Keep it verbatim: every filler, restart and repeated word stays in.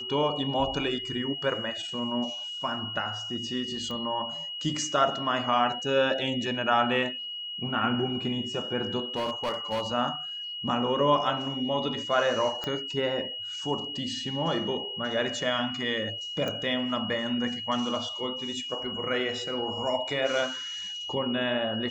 I Motley Crue per me sono fantastici, ci sono Kickstart My Heart e in generale un album che inizia per Dottor qualcosa, ma loro hanno un modo di fare rock che è fortissimo e boh, magari c'è anche per te una band che quando l'ascolti dici proprio vorrei essere un rocker con eh, le